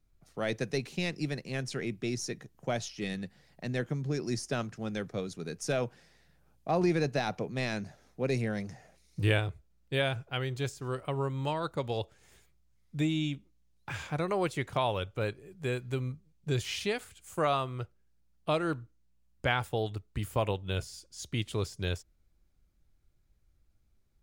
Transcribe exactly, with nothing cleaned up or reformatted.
right? That they can't even answer a basic question, and they're completely stumped when they're posed with it. So I'll leave it at that. But man, what a hearing. Yeah. Yeah. I mean, just a, re- a remarkable, the, I don't know what you call it, but the, the, the shift from utter baffled befuddledness, speechlessness,